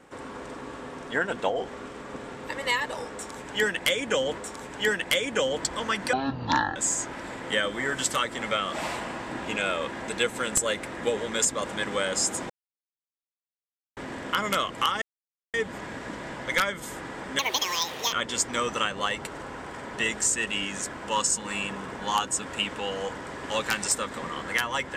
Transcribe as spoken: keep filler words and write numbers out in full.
You're an adult? I'm an adult. You're an adult? You're an adult? Oh my goodness. Yeah, we were just talking about, you know, the difference, like, what we'll miss about the Midwest. I don't know, I, like, I've never been to L A, yeah. I just know that I like big cities, bustling, lots of people, all kinds of stuff going on. Like, I like that.